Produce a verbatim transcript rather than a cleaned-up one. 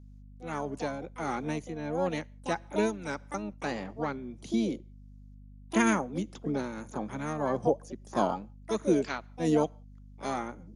เราจะอ่าในซีนาริโอเนี้ยจะเริ่มนับตั้งแต่วันที่เก้ามิถุนายนสองพันห้าร้อยหกสิบสองก็คือนายกอ่า